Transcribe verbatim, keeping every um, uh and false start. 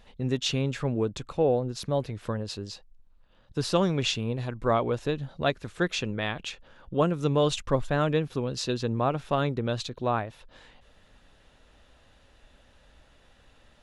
in the change from wood to coal in the smelting furnaces. The sewing machine had brought with it, like the friction match, one of the most profound influences in modifying domestic life.